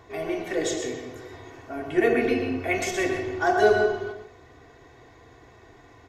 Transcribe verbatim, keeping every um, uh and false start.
and in fresh state. Uh, durability and strength are the